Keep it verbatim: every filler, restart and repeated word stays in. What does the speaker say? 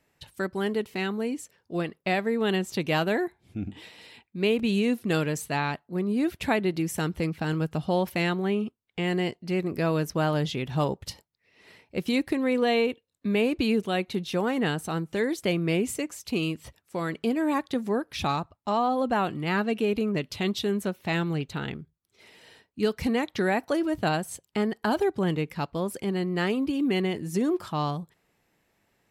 for blended families when everyone is together. Maybe you've noticed that when you've tried to do something fun with the whole family and it didn't go as well as you'd hoped. If you can relate, maybe you'd like to join us on Thursday, May sixteenth for an interactive workshop all about navigating the tensions of family time. You'll connect directly with us and other blended couples in a ninety-minute Zoom call